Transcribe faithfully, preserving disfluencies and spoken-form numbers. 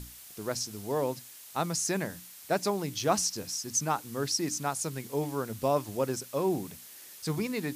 The rest of the world, I'm a sinner. That's only justice. It's not mercy. It's not something over and above what is owed. So we need to